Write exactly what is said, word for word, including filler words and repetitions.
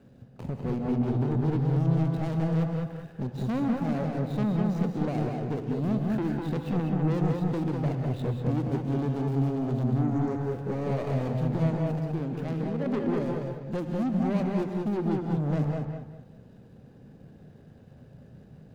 Couple maybe a little bit of meaning title, and somehow in some recent life that you create such an awareness state about yourself, be it that you live in meaning as a guru or a Tibetan master in China, whatever it was, that you brought it here with you now.